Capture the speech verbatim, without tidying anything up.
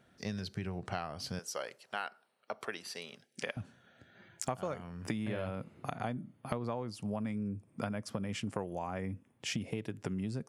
in this beautiful palace, and it's like not a pretty scene. Yeah. I feel um, like the yeah. uh, I I was always wanting an explanation for why she hated the music